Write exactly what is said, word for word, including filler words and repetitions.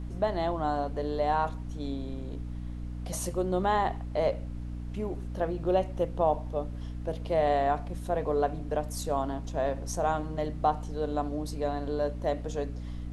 Bene, è una delle arti che secondo me è più, tra virgolette, pop, perché ha a che fare con la vibrazione, cioè sarà nel battito della musica, nel tempo, cioè